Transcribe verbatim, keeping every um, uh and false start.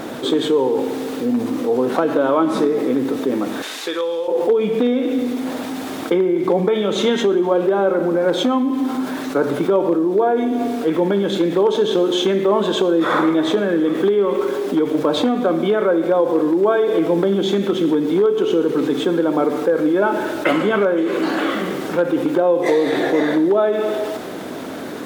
Eso en, o de falta de avance en estos temas. Pero O I T, el convenio cien sobre igualdad de remuneración, ratificado por Uruguay, el convenio ciento once sobre discriminación en el empleo y ocupación, también radicado por Uruguay, el convenio ciento cincuenta y ocho sobre protección de la maternidad, también ratificado por, por Uruguay,